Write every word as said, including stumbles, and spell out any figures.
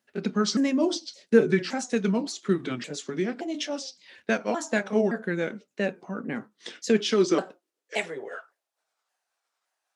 that the person they most the, they trusted the most proved untrustworthy. How can they trust that boss, that coworker, that that partner? So it shows up everywhere.